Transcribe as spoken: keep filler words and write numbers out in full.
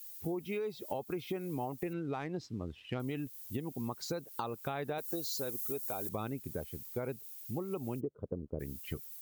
فوجی ٲسۍ آپریشن ماؤنٹین لائنس منٛز شٲمِل، ییٚمیُک مقصد القاعدہ تہٕ سٲبقہٕ طالبانٕکۍ دہشت گرد مُلہٕ موٚنٛڈۍ ختم کرٕنۍ چھِ۔